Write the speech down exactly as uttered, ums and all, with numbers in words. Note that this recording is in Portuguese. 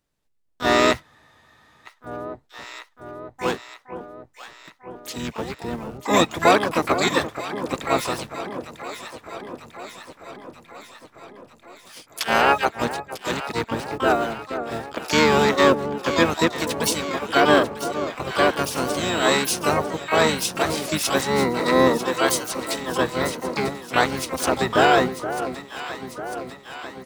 Sim, pode crer, mano. Ô, tu mora com a tua família? Ou tu mora sozinho? Ah, pode, pode crer, pode crer, da hora. É porque eu, eu, eu perguntei porque, tipo assim, quando o cara, quando o cara tá sozinho, aí se torna um pouco mais, mais difícil fazer, é, levar essas rotinas adiante, porque mais responsabilidade.